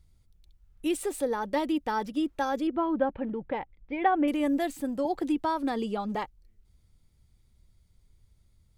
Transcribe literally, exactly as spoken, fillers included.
इस सलादै दी ताजगी ताजी ब्हाऊ दा फंडूका ऐ, जेह्ड़ा मेरे अंदर संदोख दी भावना लेई औंदा ऐ।